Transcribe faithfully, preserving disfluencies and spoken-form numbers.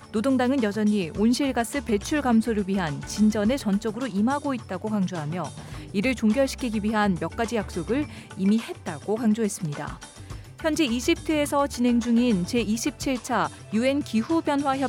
노동당은 여전히 온실가스 배출 감소를 위한 진전에 전적으로 임하고 있다고 강조하며 이를 종결시키기 위한 몇 가지 약속을 이미 했다고 강조했습니다. 현재 이집트에서 진행 중인 제이십칠 차 유엔 기후변화협